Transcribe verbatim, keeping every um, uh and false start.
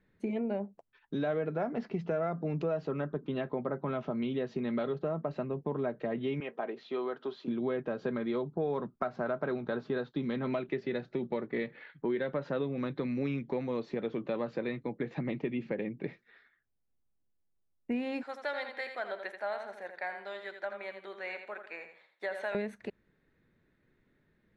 Entiendo. La verdad es que estaba a punto de hacer una pequeña compra con la familia, sin embargo estaba pasando por la calle y me pareció ver tu silueta. Se me dio por pasar a preguntar si eras tú y menos mal que si eras tú, porque hubiera pasado un momento muy incómodo si resultaba ser alguien completamente diferente. Sí, justamente cuando te estabas acercando, yo también dudé porque ya sabes que